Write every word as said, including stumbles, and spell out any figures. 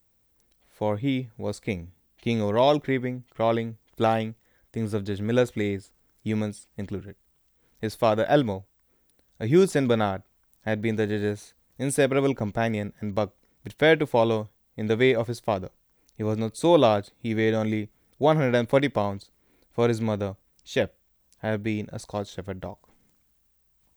For he was king, king over all creeping, crawling, flying things of Judge Miller's plays, humans included. His father Elmo, a huge Saint Bernard, had been the judge's inseparable companion and buck, bid fair to follow in the way of his father. He was not so large, he weighed only one hundred forty pounds, for his mother, Shep, had been a Scotch Shepherd dog.